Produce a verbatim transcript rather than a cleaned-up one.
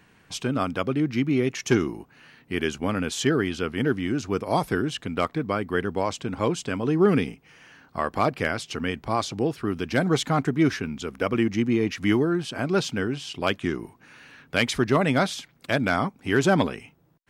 on W G B H two. It is one in a series of interviews with authors conducted by Greater Boston host Emily Rooney. Our podcasts are made possible through the generous contributions of W G B H viewers and listeners like you. Thanks for joining us. And now, here's Emily.